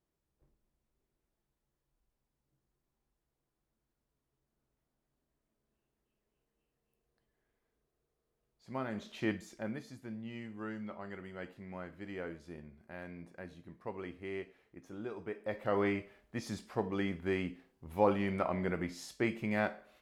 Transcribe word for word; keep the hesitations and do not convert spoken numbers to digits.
So my name's Chibs, and this is the new room that I'm going to be making my videos in. And as you can probably hear, it's a little bit echoey. This is probably the volume that I'm going to be speaking at.